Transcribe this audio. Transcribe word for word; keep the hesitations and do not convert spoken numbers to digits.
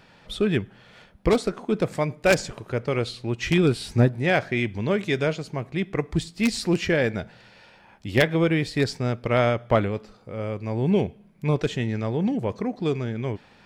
обсудим просто какую-то фантастику, которая случилась на днях, и многие даже смогли пропустить случайно. Я говорю, естественно, про полет э, на Луну. Ну, точнее, не на Луну, вокруг Луны. Ну,